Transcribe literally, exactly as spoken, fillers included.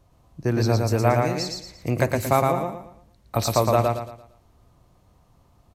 de les argelagues encatifava als faldars.